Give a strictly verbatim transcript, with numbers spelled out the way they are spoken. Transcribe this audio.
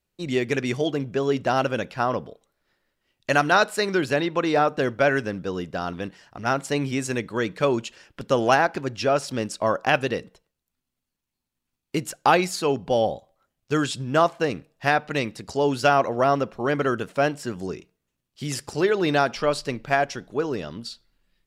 media going to be holding Billy Donovan accountable? And I'm not saying there's anybody out there better than Billy Donovan. I'm not saying he isn't a great coach, but the lack of adjustments are evident. It's iso ball. There's nothing happening to close out around the perimeter defensively. He's clearly not trusting Patrick Williams.